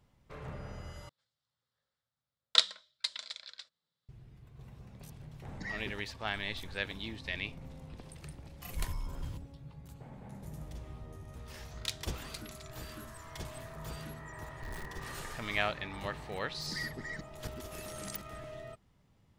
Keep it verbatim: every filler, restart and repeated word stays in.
I don't need to resupply ammunition because I haven't used any. They're coming out in more force.